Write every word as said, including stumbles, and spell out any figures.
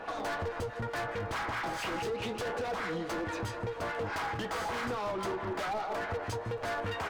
So take it, better leave it, because we now look back.